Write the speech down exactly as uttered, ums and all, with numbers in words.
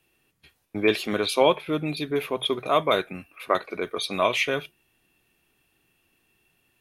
In welchem Ressort würden Sie bevorzugt arbeiten?, fragte der Personalchef.